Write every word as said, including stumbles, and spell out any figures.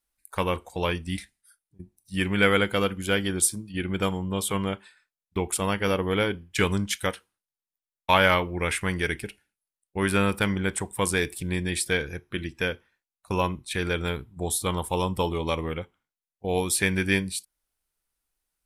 kadar kolay değil. yirmi levele kadar güzel gelirsin. yirmiden ondan sonra doksana kadar böyle canın çıkar. Bayağı uğraşman gerekir. O yüzden zaten millet çok fazla etkinliğine işte hep birlikte klan şeylerine, bosslarına falan dalıyorlar böyle. O senin dediğin işte